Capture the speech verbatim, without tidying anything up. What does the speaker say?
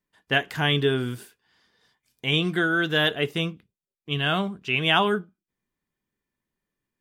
that kind of anger that I think, you know, Jamie Allard